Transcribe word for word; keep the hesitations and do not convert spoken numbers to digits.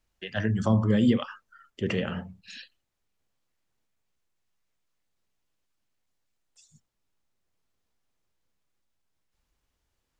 但是女方不愿意嘛，就这样。